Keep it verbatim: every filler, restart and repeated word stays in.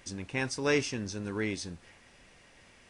and cancellations and the reason.